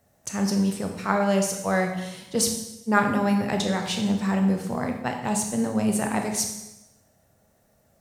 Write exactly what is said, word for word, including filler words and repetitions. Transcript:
times when we feel powerless or just not knowing a direction of how to move forward. But that's been the ways that I've experienced